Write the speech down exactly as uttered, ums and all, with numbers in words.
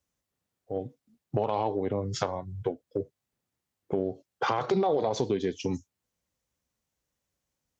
어, 뭐라 하고 이런 사람도 없고, 또 다 끝나고 나서도 이제 좀